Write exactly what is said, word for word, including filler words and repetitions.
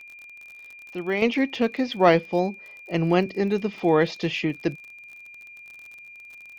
The ranger took his rifle and went into the forest to shoot the bear.